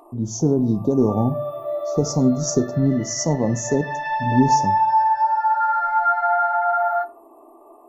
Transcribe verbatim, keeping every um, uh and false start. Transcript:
du chevalier Galleran, soixante-dix-sept mille cent vingt-sept lieux saints.